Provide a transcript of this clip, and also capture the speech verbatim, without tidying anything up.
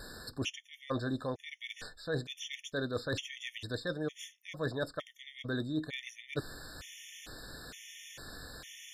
Spuścili Angeliką sześć do trzech, cztery do sześciu i dziewięć do siedmiu. Woźniacka Belgijka